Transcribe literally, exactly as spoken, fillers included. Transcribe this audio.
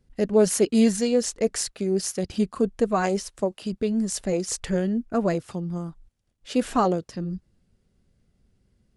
It was the easiest excuse that he could devise for keeping his face turned away from her. She followed him.